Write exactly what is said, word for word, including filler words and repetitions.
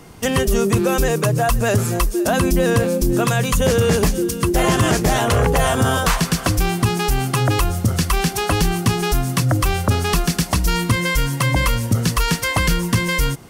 You need to become a better person every day. Come and reach it. Diamond, diamond, diamond.